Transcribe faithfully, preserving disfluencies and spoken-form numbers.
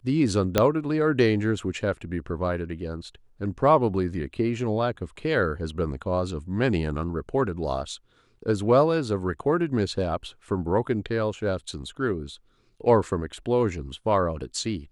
These undoubtedly are dangers which have to be provided against, and probably the occasional lack of care has been the cause of many an unreported loss, as well as of recorded mishaps from broken tail shafts and screws, or from explosions far out at sea.